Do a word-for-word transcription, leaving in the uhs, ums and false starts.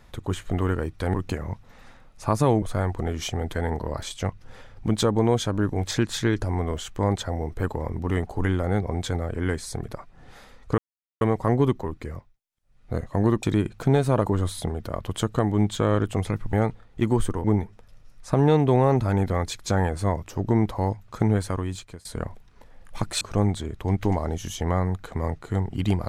듣고 싶은 노래가 있다면 볼게요. 사사오구 사연 보내주시면 되는 거 아시죠? 문자번호 샵일공칠칠, 단문 오십 원, 장문 백 원, 무료인 고릴라는 언제나 열려 있습니다. 그러면 광고 듣고 올게요. 네, 광고 듣길이 큰 회사라고 오셨습니다. 도착한 문자를 좀 살펴보면 이곳으로 문님, 삼 년 동안 다니던 직장에서 조금 더 큰 회사로 이직했어요. 확실히 그런지 돈도 많이 주지만 그만큼 일이 많